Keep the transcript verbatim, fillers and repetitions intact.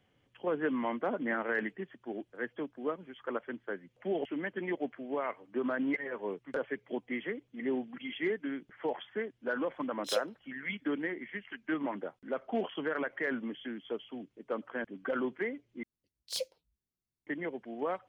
troisième mandat, mais en réalité, c'est pour rester au pouvoir jusqu'à la fin de sa vie. Pour se maintenir au pouvoir de manière tout à fait protégée, il est obligé de forcer la loi fondamentale qui lui donnait juste deux mandats. La course vers laquelle M. Sassou est en train de galoper et tenir au pouvoir